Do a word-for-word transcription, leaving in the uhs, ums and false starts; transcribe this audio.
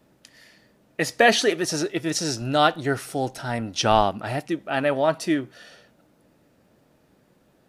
especially if this is if this is not your full-time job. I have to, and I want to